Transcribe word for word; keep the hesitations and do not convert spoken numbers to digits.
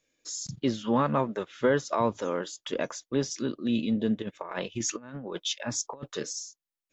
This is one of the first authors to explicitly identify his language as Scottish.